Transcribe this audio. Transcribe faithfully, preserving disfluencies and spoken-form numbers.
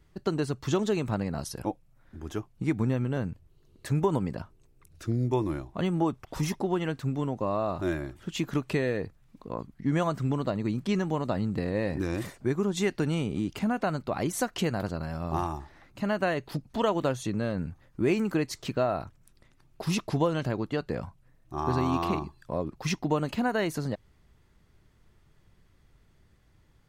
했던 데서 부정적인 반응이 나왔어요. 어, 뭐죠? 이게 뭐냐면은 등번호입니다. 등번호요? 아니 뭐 구십구 번이라는 등번호가 네. 솔직히 그렇게 유명한 등번호도 아니고 인기 있는 번호도 아닌데 네. 왜 그러지 했더니 이 캐나다는 또 아이스하키의 나라잖아요. 아. 캐나다의 국부라고도 할 수 있는 웨인 그레츠키가 구십구 번을 달고 뛰었대요. 그래서 아. 이 K, 어, 구십구 번은 캐나다에 있어서